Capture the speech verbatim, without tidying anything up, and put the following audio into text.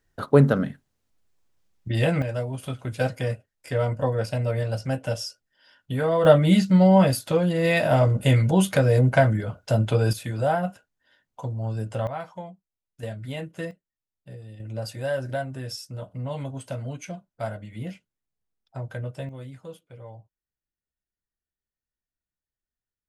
Cuéntame. Bien, me da gusto escuchar que, que van progresando bien las metas. Yo ahora mismo estoy eh, am, en busca de un cambio, tanto de ciudad como de trabajo, de ambiente. Eh, las ciudades grandes no, no me gustan mucho para vivir, aunque no tengo hijos, pero